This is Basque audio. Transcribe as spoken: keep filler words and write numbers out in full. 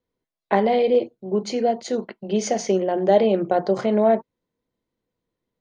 Hala ere, gutxi batzuk giza zein landareen patogenoak dira.